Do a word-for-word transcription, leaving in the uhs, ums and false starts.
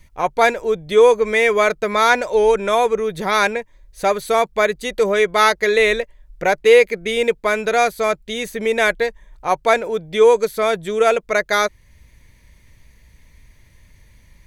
अपन उद्योगमे वर्तमान ओ नव रुझान सबसँ परिचित होयबाक लेल प्रत्येक दिन पन्द्रह सँ तीस मिनट अपन उद्योगसँ जुड़ल प्रकाश।